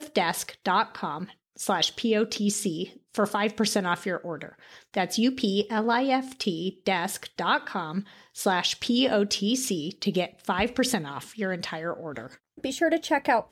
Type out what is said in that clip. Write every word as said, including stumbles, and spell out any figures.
updesk.com slash POTC for five percent off your order. That's U-P-L-I-F-T desk.com slash P-O-T-C to get five percent off your entire order. Be sure to check out